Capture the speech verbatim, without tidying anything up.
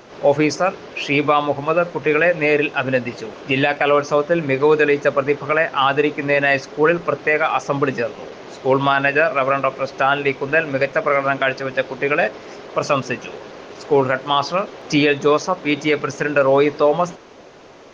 Officer Sheeba Muhammad കുട്ടികളെ നേരിൽ അഭിനന്ദിച്ചു. ജില്ലാ കലോത്സവത്തിൽ മികവ് തെളിയിച്ച പ്രതിഭകളെ ആദരിക്കുന്നതിനായി സ്കൂളിൽ പ്രത്യേക അസംബ്ലി ചേർന്നു. School manager reverend doctor Stanley Kunnel മികച്ച പ്രകടനം കാഴ്ചവെച്ച കുട്ടികളെ പ്രശംസിച്ചു. School head master T L Joseph, P T A president Roy Thomas,